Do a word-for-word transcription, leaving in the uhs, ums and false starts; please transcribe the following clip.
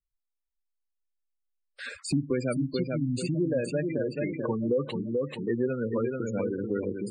Sí, pues a mí, pues a mí, sí, la verdad, la verdad, con Loki, es de lo mejor, de lo mejor del juego.